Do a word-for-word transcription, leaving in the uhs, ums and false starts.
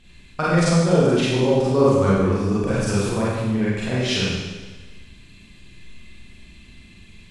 And yet I know that you will not love my brother the better for my communication.